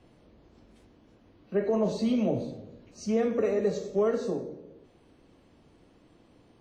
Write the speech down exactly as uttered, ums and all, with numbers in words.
Reconocimos siempre el esfuerzo